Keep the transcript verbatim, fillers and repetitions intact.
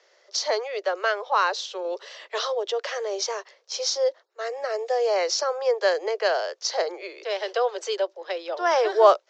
成语的漫画书，然后我就看了一下，其实蛮难的耶，上面的那个成语，对，很多我们自己都不会用。对，我